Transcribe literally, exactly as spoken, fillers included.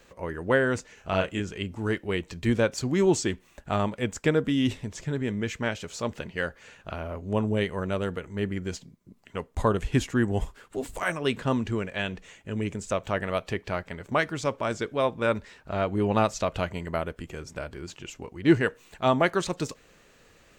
all your wares uh, is a great way to do that. So we will see. Um, it's gonna be it's gonna be a mishmash of something here, uh, one way or another. But maybe this you know part of history will will finally come to an end, and we can stop talking about TikTok. And if Microsoft buys it, well, then uh, we will not stop talking about it, because that is just what we do here. Uh, Microsoft is